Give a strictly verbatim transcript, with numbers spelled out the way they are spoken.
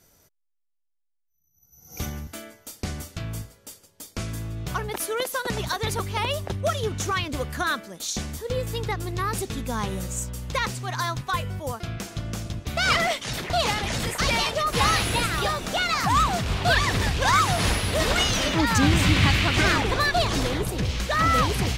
Are Mitsuru-san and the others okay? What are you trying to accomplish? Who do you think that Minazuki guy is? That's what I'll fight for! There! Here! I can't go down now! You'll get him! Oh dear, you have come out! Come on, amazing! Amazing!